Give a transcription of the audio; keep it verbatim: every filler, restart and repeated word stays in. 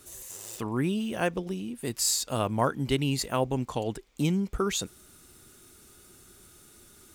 three, I believe. It's uh, Martin Denny's album called In Person.